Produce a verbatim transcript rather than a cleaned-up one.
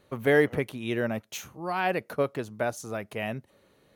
a very picky eater, and I try to cook as best as I can.